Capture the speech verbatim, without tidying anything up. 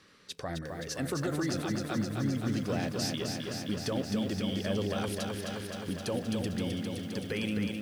primary race, and for good reason. I'm, I'm really, really glad to see it. We don't need to be at the left. We don't need to be debating